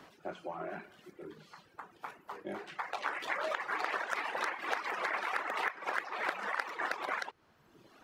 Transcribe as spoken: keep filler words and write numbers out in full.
That's why, because, yeah.